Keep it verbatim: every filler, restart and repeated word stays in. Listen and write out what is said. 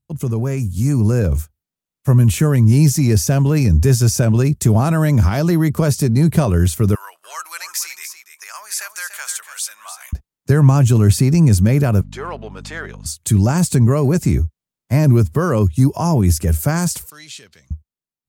for the way you live. From ensuring easy assembly and disassembly to honoring highly requested new colors for their award-winning seating, they always have their customers in mind. Their modular seating is made out of durable materials to last and grow with you. And with Burrow, you always get fast, free shipping.